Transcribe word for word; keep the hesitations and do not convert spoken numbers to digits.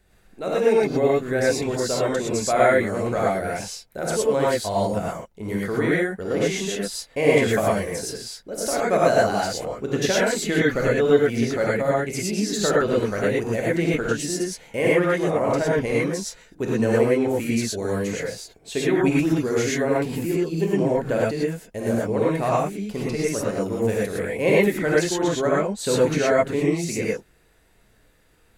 Nothing like the world progressing towards summer to inspire your own progress. That's what life's all about, in your career, relationships, and your finances. Let's talk about that last one. With the China Secured Credit Builder Visa Credit Card, it's easy to start building credit with everyday purchases and regular on-time payments with no annual fees or interest. So your weekly grocery run can feel even more productive, and then that morning coffee can taste like a little victory. And if your credit scores grow, so could your opportunities to get